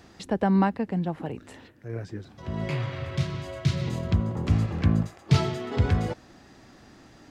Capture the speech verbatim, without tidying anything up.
Està tan maca que ens ha oferit. Gràcies.